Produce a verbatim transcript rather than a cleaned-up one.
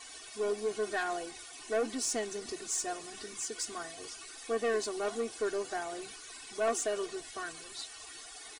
Rogue River Valley. Rogue descends into the settlement in six miles, where there is a lovely fertile valley, well settled with farmers.